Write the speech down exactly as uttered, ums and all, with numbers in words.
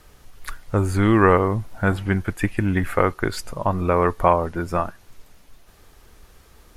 Azzurro has been particularly focused on lower power design.